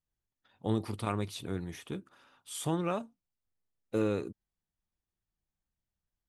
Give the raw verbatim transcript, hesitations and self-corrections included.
Onu kurtarmak için ölmüştü. Sonra e,